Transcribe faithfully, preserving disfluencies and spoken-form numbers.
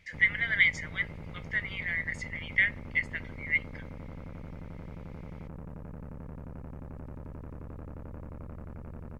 Setembre de l'any següent va obtenir la nacionalitat estatunidenca.